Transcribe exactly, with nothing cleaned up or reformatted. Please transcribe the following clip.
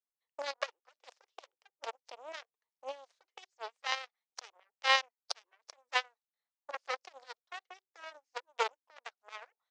Người bệnh có thể xuất hiện các biến chứng nặng như xuất huyết dưới da, chảy máu cam, chảy máu chân răng. Một số trường hợp thoát huyết tương dẫn đến cô đặc máu,